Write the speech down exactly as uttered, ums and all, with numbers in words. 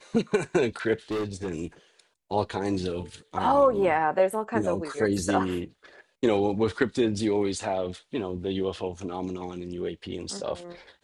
cryptids and all kinds of Oh um, yeah, there's all you kinds of know, weird stuff. crazy, you know, with cryptids, you always have, you know, the U F O phenomenon and U A P and stuff. hmm